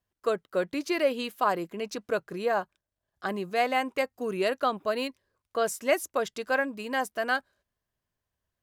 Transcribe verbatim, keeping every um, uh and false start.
कटकटीची रे ही फारीकणेची प्रक्रिया, आनी वेल्यान ते कुरियर कंपनीन कसलेंच स्पश्टीकरण दिनासतना